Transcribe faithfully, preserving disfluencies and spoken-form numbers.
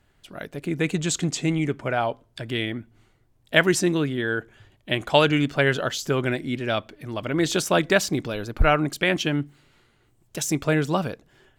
That's right. They could, they could just continue to put out a game every single year, and Call of Duty players are still going to eat it up and love it. I mean, it's just like Destiny players. They put out an expansion. Destiny players love it.